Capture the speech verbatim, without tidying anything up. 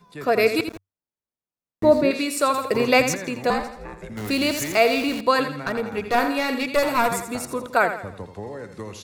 खरेदी को baby soft relax teether, Philips LED bulb आनी ब्रिटानिया लिटल हार्ट्स बिस्कुट काड.